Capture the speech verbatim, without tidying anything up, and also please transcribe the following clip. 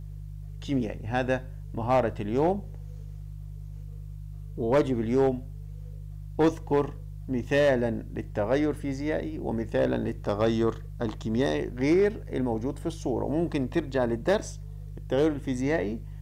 كيميائي. هذا مهارة اليوم. وواجب اليوم: اذكر مثالا للتغير فيزيائي ومثالا للتغير الكيميائي غير الموجود في الصورة. وممكن ترجع للدرس التغير الفيزيائي